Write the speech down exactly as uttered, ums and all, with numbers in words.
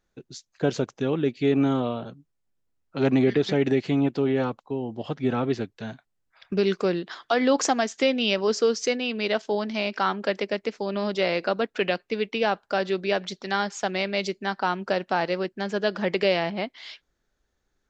कर सकते हो, लेकिन अ, अगर नेगेटिव साइड देखेंगे तो ये आपको बहुत गिरा भी सकता है। बिल्कुल। और लोग समझते नहीं है, वो सोचते नहीं मेरा फोन है, काम करते करते फोन हो जाएगा, बट प्रोडक्टिविटी आपका जो भी आप जितना समय में जितना काम कर पा रहे वो इतना ज्यादा घट गया है